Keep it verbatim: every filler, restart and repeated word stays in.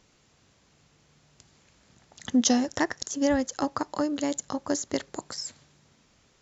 джой как активировать okko ой блядь okko sberbox